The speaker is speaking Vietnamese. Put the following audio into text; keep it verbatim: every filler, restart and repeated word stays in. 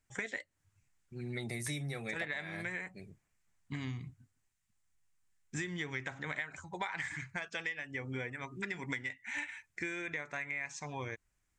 phết đấy. Mình thấy gym nhiều người Cho tập nên là em mà. mới Ừ. ừ. Gym nhiều người tập nhưng mà em lại không có bạn cho nên là nhiều người nhưng mà cũng như một mình ấy, cứ đeo tai nghe xong rồi